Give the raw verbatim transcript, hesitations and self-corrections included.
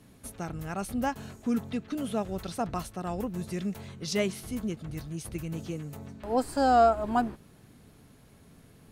арасында көлікте күн ұзақ отырса бастары ауырып өздерін жайсыз сезінетіндерін естіген екен. Осы